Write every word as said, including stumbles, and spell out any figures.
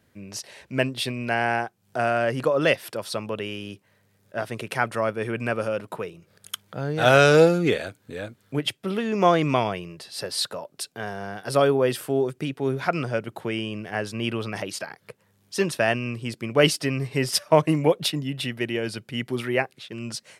mentioned that uh, he got a lift off somebody, I think a cab driver who had never heard of Queen. Oh, yeah. Oh, yeah, yeah. Which blew my mind, says Scott, uh, as I always thought of people who hadn't heard of Queen as needles in a haystack. Since then, he's been wasting his time watching YouTube videos of people's reactions